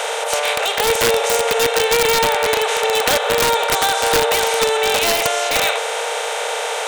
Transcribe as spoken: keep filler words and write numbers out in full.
Не казнись, не поверяв, ни в одном глазу безумия сил.